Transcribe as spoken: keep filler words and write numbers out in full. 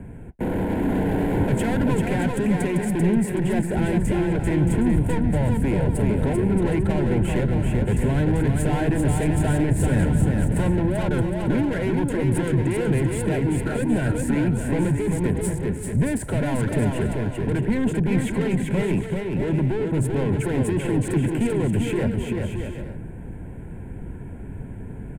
A charitable captain takes the News for Just I team within two football fields of the Golden Lake cargo ship that's lying inside in the Saint Simon Sound. From the water, we were able to observe damage that we could not see from a distance. This caught our attention. What appears to be scraped paint, where the bulbous boat transitions to the keel of the ship.